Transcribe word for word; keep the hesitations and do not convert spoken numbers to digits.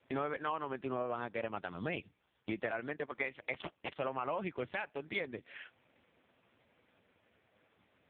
No, noventa y nueve van a querer matarme a mí. Literalmente, porque eso, eso, eso es lo más lógico, exacto, ¿entiendes?